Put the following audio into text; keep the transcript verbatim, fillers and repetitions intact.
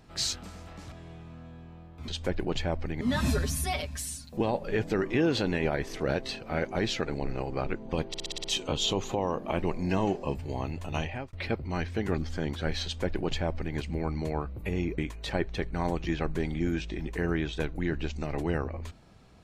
Suspect at what's happening. Number six. Well, if there is an A I threat, I, I certainly want to know about it, but uh, so far I don't know of one, and I have kept my finger on things. I suspect that what's happening is more and more A I-type technologies are being used in areas that we are just not aware of.